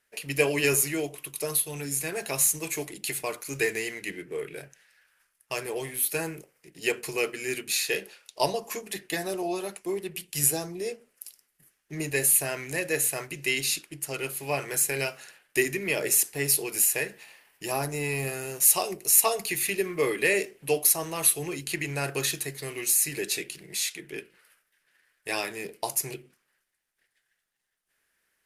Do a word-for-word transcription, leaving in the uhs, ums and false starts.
Bir de o yazıyı okuduktan sonra izlemek aslında çok iki farklı deneyim gibi böyle. Hani o yüzden yapılabilir bir şey. Ama Kubrick genel olarak böyle bir gizemli mi desem ne desem bir değişik bir tarafı var. Mesela dedim ya A Space Odyssey. Yani e, san- sanki film böyle doksanlar sonu iki binler başı teknolojisiyle çekilmiş gibi. Yani altmış